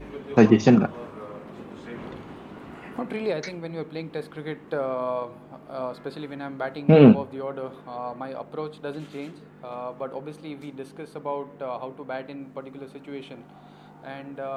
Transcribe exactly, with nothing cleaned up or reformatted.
suggestion का. Not really. I think when you're playing Test cricket, uh, uh, especially when I'm batting hmm. above the order, uh, my approach doesn't change. Uh, but obviously, we discuss about uh, how to bat in particular situation, and. Uh,